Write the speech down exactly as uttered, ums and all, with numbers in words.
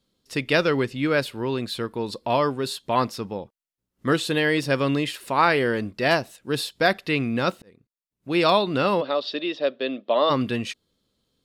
together with U S ruling circles, are responsible. Mercenaries have unleashed fire and death, respecting nothing. We all know how cities have been bombed and sh-